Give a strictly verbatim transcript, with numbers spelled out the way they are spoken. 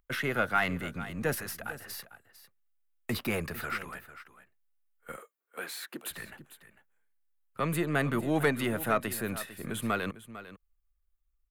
Scherereien wegen Ihnen, das ist alles. Ich gähnte verstohlen. Ja, was gibt's denn? Kommen Sie in mein Büro, wenn Sie hier fertig sind. Wir müssen mal in...